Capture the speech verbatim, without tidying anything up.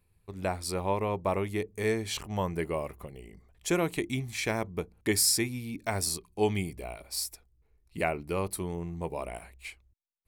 لحظه ها را برای عشق ماندگار کنیم، چرا که این شب قصه ای از امید است. یلداتون مبارک.